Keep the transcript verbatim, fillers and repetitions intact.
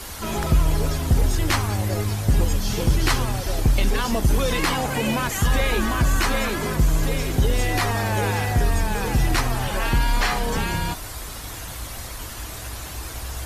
And I'ma put it on for my state, my state. Yeah.